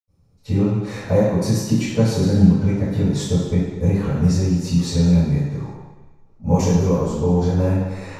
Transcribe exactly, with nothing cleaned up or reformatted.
Til a jako cestička se za ním klikatily stopy rychle mizející v silném větru. Moře bylo rozbouřené